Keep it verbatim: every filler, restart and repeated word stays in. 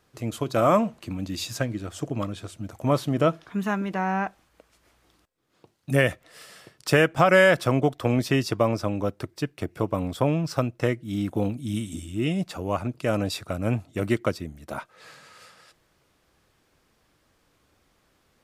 소장 김은지 시사인기자 수고 많으셨습니다. 고맙습니다. 감사합니다. 네, 제팔 회 전국 동시지방선거 특집 개표방송 선택 이천이십이 저와 함께하는 시간은 여기까지입니다.